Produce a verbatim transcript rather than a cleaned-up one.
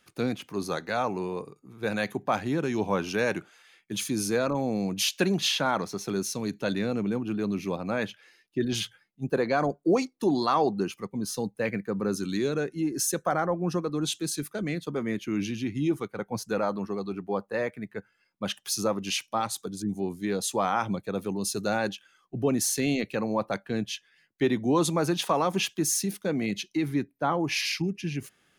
importante para o Zagallo, Werneck, o Parreira e o Rogério, eles fizeram, destrincharam essa seleção italiana. Eu me lembro de ler nos jornais que eles entregaram oito laudas para a comissão técnica brasileira e separaram alguns jogadores especificamente, obviamente o Gigi Riva, que era considerado um jogador de boa técnica, mas que precisava de espaço para desenvolver a sua arma, que era a velocidade, o Bonicenha, que era um atacante perigoso, mas eles falavam especificamente evitar os chutes de